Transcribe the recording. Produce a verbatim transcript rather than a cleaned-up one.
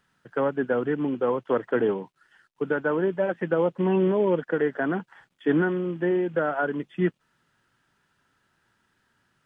کله د دورې موږ دعوت ورکړی وو خو د دورې داسې دعوت موږ نه ورکړی کنه چې نن د آرمي چیف